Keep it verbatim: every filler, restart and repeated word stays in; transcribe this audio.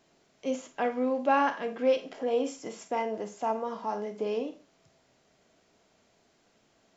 Is Aruba a great place to spend the summer holiday